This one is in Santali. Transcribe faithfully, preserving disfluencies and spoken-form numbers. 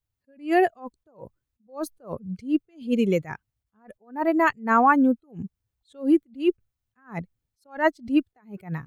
ᱦᱟᱹᱨᱭᱟᱹᱲ ᱚᱠᱛᱚ ᱵᱚᱥ ᱫᱚ ᱰᱷᱤᱯ ᱮ ᱦᱤᱨᱤ ᱞᱮᱫᱟ ᱟᱨ ᱚᱱᱟ ᱨᱮᱱᱟᱜ ᱱᱟᱣᱟ ᱧᱩᱛᱩᱢ ᱥᱚᱦᱤᱫ ᱰᱷᱤᱯ ᱟᱨ ᱥᱚᱨᱟᱡᱽ ᱰᱷᱤᱯ ᱛᱟᱦᱮᱸ ᱠᱟᱱᱟ ᱾